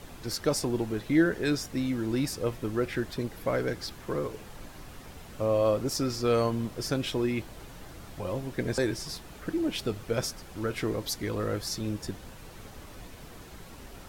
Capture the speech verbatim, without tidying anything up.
discuss a little bit here is the release of the RetroTink five X Pro. Uh, this is um, essentially, well, what can I say? This is pretty much the best retro upscaler I've seen to